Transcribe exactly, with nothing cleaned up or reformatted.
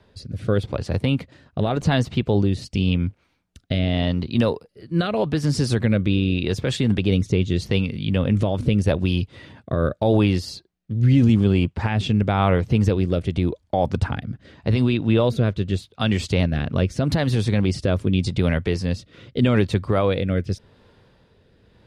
in the first place. I think a lot of times people lose steam, and you know, not all businesses are going to be, especially in the beginning stages, thing you know, involve things that we are always really, really passionate about, or things that we love to do all the time. I think we we also have to just understand that. Like sometimes there's going to be stuff we need to do in our business in order to grow it, in order to